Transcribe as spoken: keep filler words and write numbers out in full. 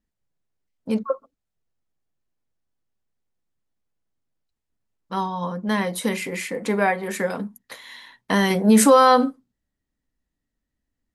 你哦，那也确实是这边儿就是，嗯、你说